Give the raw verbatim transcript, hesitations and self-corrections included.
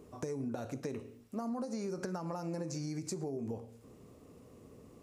ഉണ്ടാക്കി തരും. നമ്മുടെ ജീവിതത്തിൽ നമ്മൾ അങ്ങനെ ജീവിച്ചു പോകുമ്പോൾ